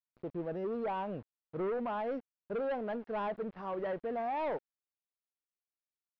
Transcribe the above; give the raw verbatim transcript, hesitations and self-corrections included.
สุธีวันนี้หรือยังรู้ไหมเรื่องนั้นกลายเป็นข่าวใหญ่ไปแล้ว